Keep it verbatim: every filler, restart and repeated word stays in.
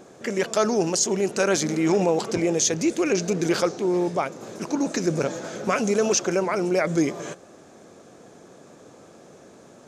اللي قالوه مسؤولين تراجي اللي هما وقت اللي انا شديت ولا جدد اللي خلطوا بعد الكل كذب، ما عندي لا مشكله مع الملاعبيه.